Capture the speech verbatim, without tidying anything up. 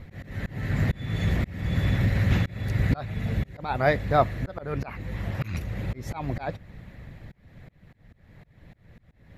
Đây, các bạn thấy thấy không, rất là đơn giản. Thì xong một cái